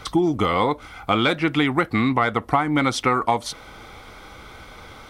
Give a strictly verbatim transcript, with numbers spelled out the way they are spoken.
Schoolgirl, allegedly written by the Prime Minister of...